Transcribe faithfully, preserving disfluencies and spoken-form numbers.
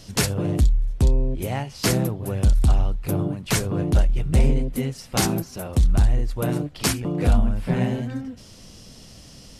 Do it. Yeah, sure, we're all going through it, but you made it this far, so might as well keep going, friend.